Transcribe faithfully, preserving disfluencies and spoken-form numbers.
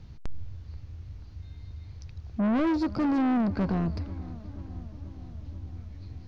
музыка Ленинград.